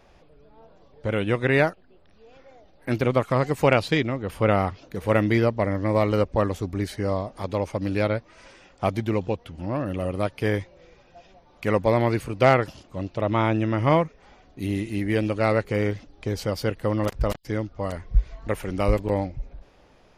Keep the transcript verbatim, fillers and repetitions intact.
Pero yo quería, entre otras cosas, que fuera así, ¿no? Que fuera, que fuera en vida para no darle después los suplicios a, a todos los familiares a título póstumo, ¿no? Y la verdad es que, que lo podamos disfrutar contra más años mejor y, y viendo cada vez que, que se acerca uno a la instalación, pues refrendado con,